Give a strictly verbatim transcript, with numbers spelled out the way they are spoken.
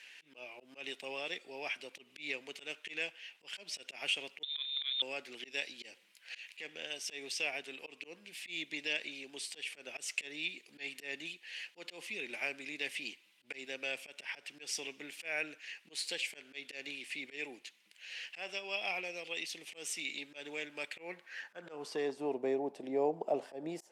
مع عمال طوارئ ووحدة طبية متنقلة وخمسة عشر المواد الغذائية. كما سيساعد الأردن في بناء مستشفى عسكري ميداني وتوفير العاملين فيه، بينما فتحت مصر بالفعل مستشفى ميداني في بيروت. هذا وأعلن الرئيس الفرنسي إيمانويل ماكرون أنه سيزور بيروت اليوم الخميس